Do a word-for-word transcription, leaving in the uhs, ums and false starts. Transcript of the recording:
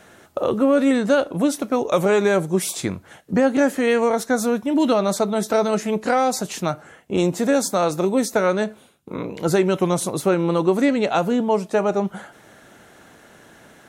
Говорили, да, выступил Аврелий Августин. Биографию я его рассказывать не буду, она, с одной стороны, очень красочна и интересна, а с другой стороны, займет у нас с вами много времени, а вы можете об этом